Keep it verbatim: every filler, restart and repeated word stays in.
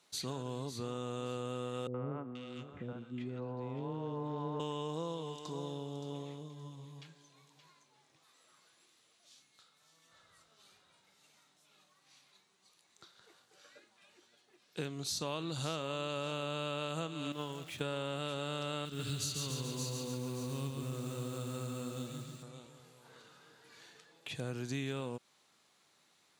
صحبت کردی آقا. امسال هم نوکر حسابم کردی آقا.